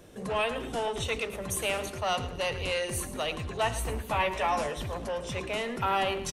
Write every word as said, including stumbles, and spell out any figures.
One whole chicken from Sam's Club that is like less than five dollars for a whole chicken. I